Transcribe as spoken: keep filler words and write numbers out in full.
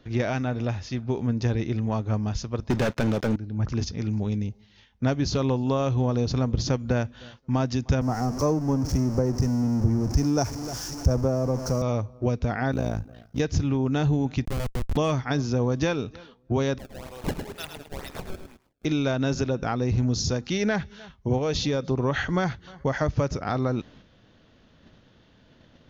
Kegiatan adalah sibuk mencari ilmu agama, seperti datang-datang di majelis ilmu ini. Nabi shallallahu alaihi wasallam bersabda, "Majtama'a qaumun fi baitin min buyutillah tabaraka wa ta'ala yatlunahu kitabullah azza wa jal wa illa nazalat alaihimus sakinah wa ghasyiatur rahmah wa hafat 'alal